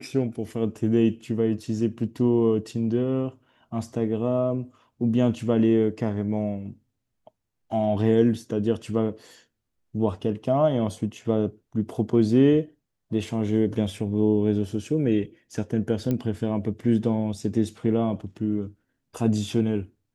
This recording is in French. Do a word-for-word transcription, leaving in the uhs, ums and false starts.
Pour faire tes dates, tu vas utiliser plutôt euh, Tinder, Instagram, ou bien tu vas aller euh, carrément en réel, c'est-à-dire tu vas voir quelqu'un et ensuite tu vas lui proposer d'échanger bien sûr vos réseaux sociaux, mais certaines personnes préfèrent un peu plus dans cet esprit-là, un peu plus euh, traditionnel.